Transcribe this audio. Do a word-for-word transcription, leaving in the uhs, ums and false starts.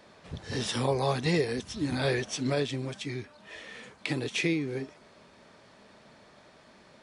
It's the whole idea. It's, you know, it's amazing what you can achieve